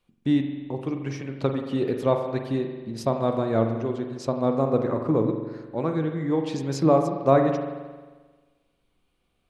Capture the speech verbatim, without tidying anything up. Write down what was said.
Bir oturup düşünüp tabii ki etrafındaki insanlardan, yardımcı olacak insanlardan da bir akıl alıp ona göre bir yol çizmesi lazım. Daha geç